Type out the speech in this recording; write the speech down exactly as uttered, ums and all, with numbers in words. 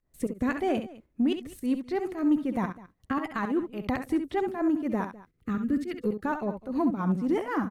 ᱥᱮᱛᱟᱜ ᱨᱮ ᱢᱤᱫ ᱥᱤᱯᱴ ᱨᱮᱢ ᱠᱟᱹᱢᱤ ᱠᱮᱫᱟ ᱟᱨ ᱟᱹᱭᱩᱵ ᱮᱴᱟᱜ ᱥᱤᱯᱴ ᱨᱮᱢ ᱠᱟᱹᱢᱤ ᱠᱮᱫᱟ᱾ ᱟᱢ ᱫᱚ ᱪᱮᱫ ᱚᱠᱟ ᱚᱠᱛᱚ ᱦᱚᱸ ᱵᱟᱢ ᱡᱤᱨᱟᱹᱜᱼᱟ?